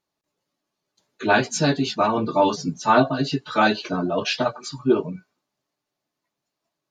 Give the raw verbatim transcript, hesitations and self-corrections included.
Gleichzeitig waren draußen zahlreiche Treichler lautstark zu hören.